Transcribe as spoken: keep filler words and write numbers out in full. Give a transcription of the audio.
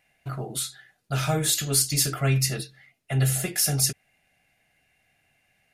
cycles, the host was desecrated and the fixed and